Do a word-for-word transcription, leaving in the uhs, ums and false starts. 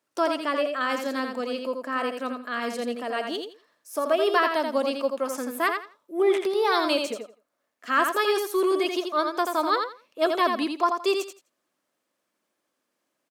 तरिकाले आयोजना गरिएको कार्यक्रम आयोजनीका लागि सबैबाट गरिएको प्रशंसा उल्टी आउने थियो। खासमा यो सुरुदेखि अन्तसम्म एउटा विपत्ति।